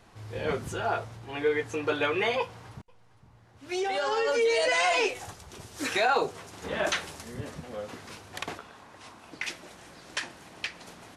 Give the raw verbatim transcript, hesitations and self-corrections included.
Yeah, what's up? Wanna go get some bologna? V O L G N A! Let's go! Yeah.